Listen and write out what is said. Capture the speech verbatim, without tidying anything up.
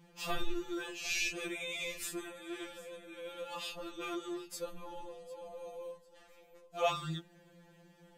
حل الشريف أحللته